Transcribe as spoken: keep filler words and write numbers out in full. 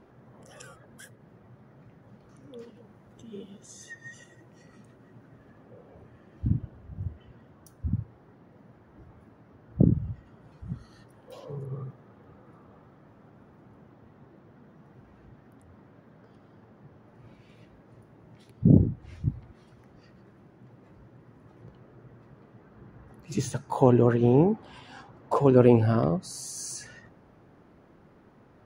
This. This is a coloring, coloring house.